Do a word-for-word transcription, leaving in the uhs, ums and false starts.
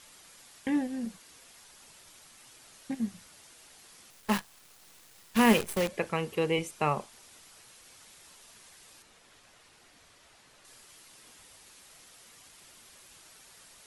うんうん。うん。あ、はい、そういった環境でした。